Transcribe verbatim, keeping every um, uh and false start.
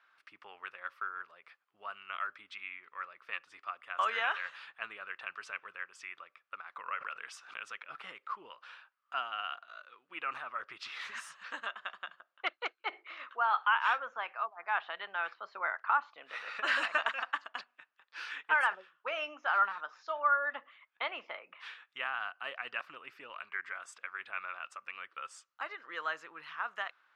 people were there for like one R P G or like fantasy podcast. Oh, yeah? Another, and the other ten percent were there to see like the McElroy brothers. And I was like, okay, cool. Uh, we don't have R P Gs. Well, I, I was like, oh my gosh, I didn't know I was supposed to wear a costume to this. I don't have any wings. I don't have a sword. Anything. Yeah, I, I definitely feel underdressed every time I'm at something like this. I didn't realize it would have that